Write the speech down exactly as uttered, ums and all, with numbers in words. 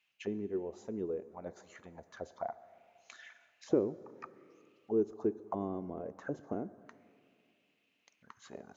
JMeter will simulate when executing a test plan. So let's click on my test plan. Let's say that's